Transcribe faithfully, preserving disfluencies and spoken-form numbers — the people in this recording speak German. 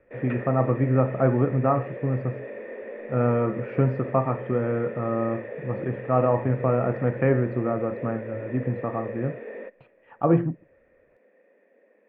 viel gefahren. Aber wie gesagt, Algorithmen damit zu tun, ist das äh, schönste Fach aktuell, äh, was ich gerade auf jeden Fall als mein Favorite sogar, also als mein äh, Lieblingsfach ansehe. Aber ich